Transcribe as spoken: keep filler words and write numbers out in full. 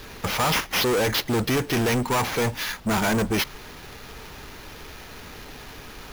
Fast so explodiert die Lenkwaffe nach einer bestimmten